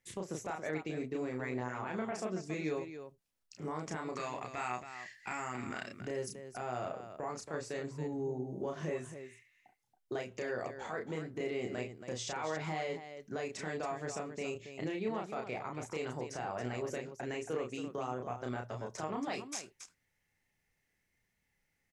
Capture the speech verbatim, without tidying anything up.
supposed to stop everything you're doing right now. I remember I saw this video a long time ago about um this uh Bronx person who was like their apartment didn't, like the shower head like turned off or something, and then you want fuck it, I'm gonna stay in a hotel, and like it was like a nice little V blog about them at the hotel, and I'm like,